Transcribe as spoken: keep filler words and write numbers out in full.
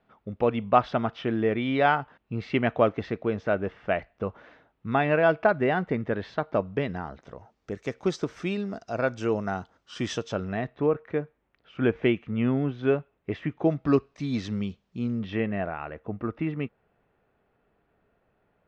un po' di bassa macelleria insieme a qualche sequenza ad effetto, ma in realtà De Hunt è interessato a ben altro, perché questo film ragiona sui social network, sulle fake news e sui complottismi in generale, complottismi